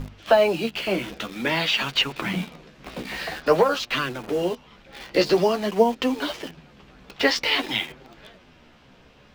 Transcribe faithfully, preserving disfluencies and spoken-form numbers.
thing he can to mash out your brain. The worst kind of bull is the one that won't do nothing. Just stand there.